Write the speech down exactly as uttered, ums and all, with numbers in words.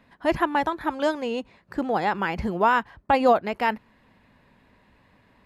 เฮ้ยทำไมต้องทำเรื่องนี้คือหมวยอะหมายถึงว่าประโยชน์ในการ